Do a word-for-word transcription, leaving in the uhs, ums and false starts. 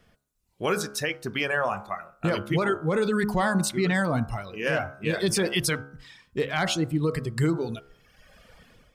what does it take to be an airline pilot? I yeah. mean, people, what are what are the requirements to be an airline pilot? Yeah. yeah. yeah. It's yeah. a it's a it, actually, if you look at the Google